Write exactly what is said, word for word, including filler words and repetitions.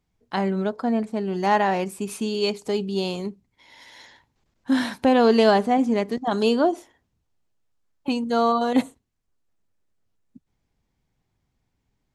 Alumbro con el celular a ver si sí estoy bien. Pero le vas a decir a tus amigos. Ay, no.